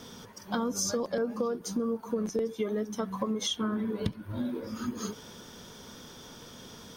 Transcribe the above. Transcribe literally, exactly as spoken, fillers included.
Ansel Elgort n'umukunzi we Violetta Komyshan.